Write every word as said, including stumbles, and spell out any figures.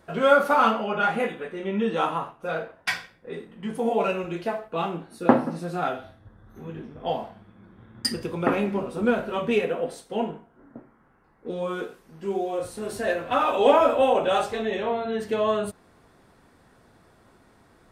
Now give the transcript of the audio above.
Du är fan åda helvete i min nya hatt där. Du får ha den under kappan. Så, så, så här. Ja. Lite kommer regn på den. Så möter de Beda Osborn. Och då så säger de. Ah, åh, Ada ska ni. Ja, ni ska...